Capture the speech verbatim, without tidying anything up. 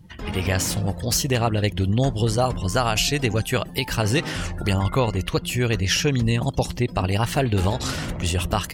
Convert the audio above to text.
Les dégâts sont considérables avec de nombreux arbres arrachés, des voitures écrasées ou bien encore des toitures et des cheminées emportées par les rafales de vent. Plusieurs parcs